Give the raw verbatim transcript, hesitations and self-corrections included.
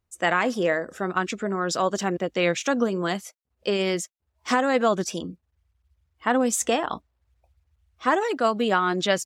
that I hear from entrepreneurs all the time that they are struggling with is, how do I build a team? How do I scale? How do I go beyond just